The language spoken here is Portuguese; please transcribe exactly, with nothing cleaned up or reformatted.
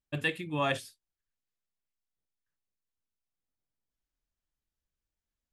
Até que gosto.